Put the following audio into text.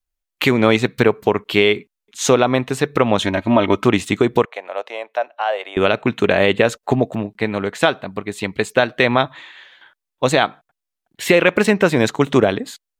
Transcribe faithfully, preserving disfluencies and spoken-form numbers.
que uno dice, pero ¿por qué solamente se promociona como algo turístico y por qué no lo tienen tan adherido a la cultura de ellas como, como que no lo exaltan? Porque siempre está el tema, o sea, sí hay representaciones culturales,